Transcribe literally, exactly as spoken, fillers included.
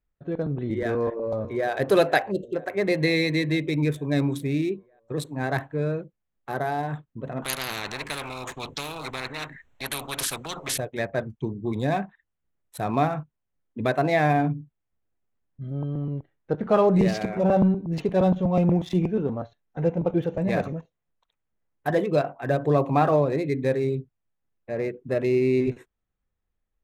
Itu ikan Iya belidok. iya, itu letaknya letaknya di di di di pinggir Sungai Musi, terus mengarah ke arah Batang Toru. Jadi kalau mau foto, ibaratnya di tugu tersebut bisa kelihatan tugunya sama jembatannya. Hmm, tapi kalau di Ya, sekitaran di sekitaran Sungai Musi gitu tuh Mas, ada tempat wisatanya nggak sih ya. Mas? Ada juga, ada Pulau Kemarau. Jadi di- dari dari dari